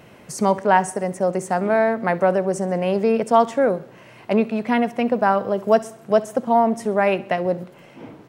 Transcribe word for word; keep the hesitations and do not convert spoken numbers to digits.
Smoke lasted until December. My brother was in the Navy. It's all true. And you, you kind of think about, like, what's, what's the poem to write that would